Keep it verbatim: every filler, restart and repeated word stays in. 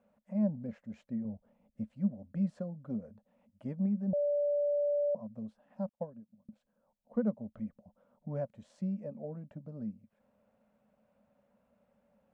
And, Mister Steele, if you will be so good, give me the of those half-hearted ones, critical people who have to see in order to believe.